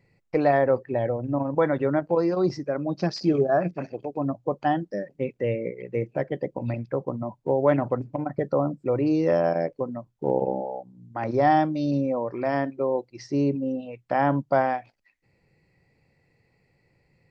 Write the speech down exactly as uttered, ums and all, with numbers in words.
Claro, claro. No, bueno, yo no he podido visitar muchas ciudades, tampoco conozco tantas. De, de, de esta que te comento, conozco, bueno, conozco más que todo en Florida, conozco Miami, Orlando, Kissimmee, Tampa.